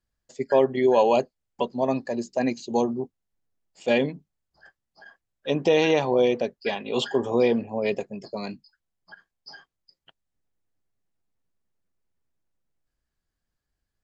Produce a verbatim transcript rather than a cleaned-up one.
في كارديو، اوقات بتمرن كاليستانكس برضو. فاهم؟ انت ايه هي هوايتك؟ يعني اذكر هواية من هوايتك انت كمان.